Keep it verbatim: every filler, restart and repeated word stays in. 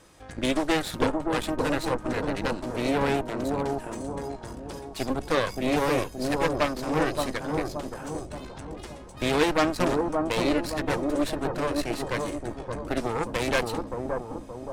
미국의 수도 워싱턴에서 보내드리는 브이오에이 방송입니다. 지금부터 브이오에이 새벽 방송을 시작하겠습니다. 브이오에이 방송은 매일 새벽 두 시부터 세 시까지, 그리고 매일 아침